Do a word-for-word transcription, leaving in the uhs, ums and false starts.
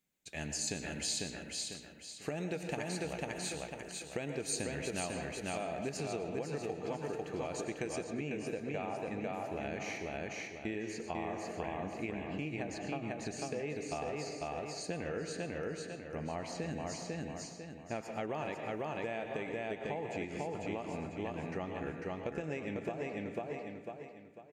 and sinners, sinners, sinners. Friend of tax collectors, friend of sinners. Now, now, this is a wonderful comfort to us because it means that God in the flesh is our friend, and He has come to save us, us sinners, sinners, from our sins. Our sins. Now, it's ironic, ironic that they, they call Jesus glutton, glutton, drunkard, drunk, but then they invite, invite, invite, invite.